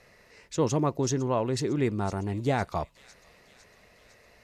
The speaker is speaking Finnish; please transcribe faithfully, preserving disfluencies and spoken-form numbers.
Se on sama kuin sinulla olisi ylimääräinen jääkaappi.